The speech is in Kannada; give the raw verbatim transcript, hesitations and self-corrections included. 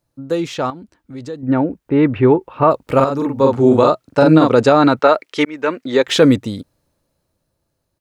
ತದ್ದೈಷಾಂ ವಿಜಜ್ಞೌ ತೇಭ್ಯೋ ಹ ಪ್ರಾದುರ್ಬಭೂವ ತನ್ನ ವ್ರಜಾನತ ಕಿಮಿದಂ ಯಕ್ಷಮಿತಿ।